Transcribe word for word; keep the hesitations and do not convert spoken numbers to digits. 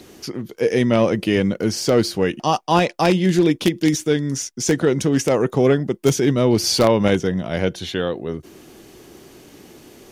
email again is so sweet. I, I, I usually keep these things secret until we start recording, but this email was so amazing I had to share it with